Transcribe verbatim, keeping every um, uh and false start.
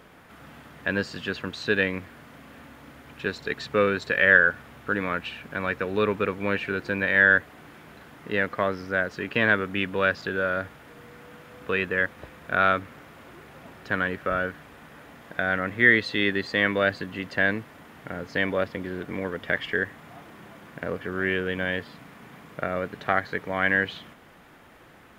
and this is just from sitting just exposed to air pretty much, and like the little bit of moisture that's in the air, you know, causes that. So you can't have a bead blasted uh, blade there. uh, ten ninety-five. Uh, and on here you see the sandblasted G ten. uh, sandblasting gives it more of a texture. That looks really nice uh, with the toxic liners.